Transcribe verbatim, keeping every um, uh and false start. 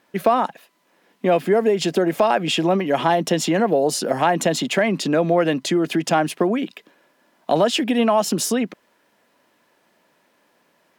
thirty-five. You know, if you're over the age of thirty-five, you should limit your high-intensity intervals or high-intensity training to no more than two or three times per week, unless you're getting awesome sleep.